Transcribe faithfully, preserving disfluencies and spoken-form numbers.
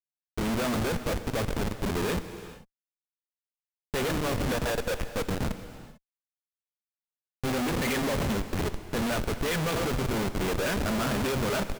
இதுதான் வந்து first box கொடுக்குது. செகண்ட் பாக்ஸ்ல இது வந்து செகண்ட் பாக்ஸ் சரிங்களா. இப்போ தேர்ட் பாக்ஸ் கொடுக்கக்கூடியதை நம்ம இதே போல